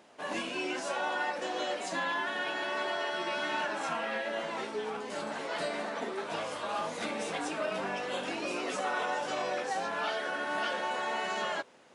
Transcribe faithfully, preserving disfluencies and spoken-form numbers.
These are the times. These are the times.